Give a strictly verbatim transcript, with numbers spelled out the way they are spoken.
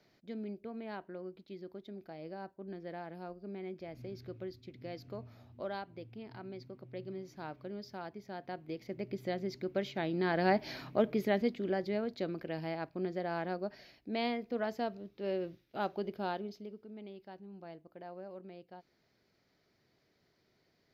जो मिनटों में आप लोगों की चीज़ों को चमकाएगा। आपको नज़र आ रहा होगा कि मैंने जैसे ही इसके ऊपर छिड़का इसको, और आप देखें अब मैं इसको कपड़े की मदद से साफ़ करूँ, और साथ ही साथ आप देख सकते हैं किस तरह से इसके ऊपर शाइन आ रहा है और किस तरह से चूल्हा जो है वो चमक रहा है। आपको नज़र आ रहा होगा। मैं थोड़ा सा तो आपको दिखा रही हूँ इसलिए क्योंकि मैंने एक हाथ में मोबाइल पकड़ा हुआ है और मैं एक हाथ